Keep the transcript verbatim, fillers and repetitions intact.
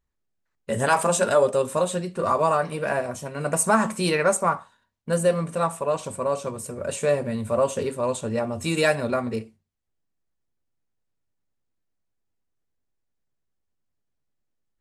يعني هلعب فراشه الاول. طب الفراشه دي بتبقى عباره عن ايه بقى؟ عشان انا بسمعها كتير، يعني بسمع ناس دايما بتلعب فراشه فراشه، بس مبقاش فاهم يعني فراشه ايه، فراشه دي يعني اطير يعني ولا اعمل ايه؟